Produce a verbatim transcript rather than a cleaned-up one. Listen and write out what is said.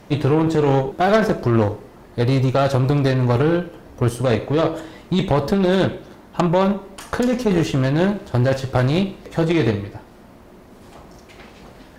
이 들어온 채로 빨간색 불로 엘이디가 점등되는 것을 볼 수가 있고요. 이 버튼을 한번 클릭해 주시면은 전자칠판이 켜지게 됩니다.